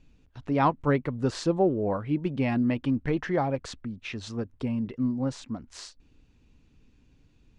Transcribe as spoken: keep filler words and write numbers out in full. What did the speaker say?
At the outbreak of the Civil War, he began making patriotic speeches that gained enlistments.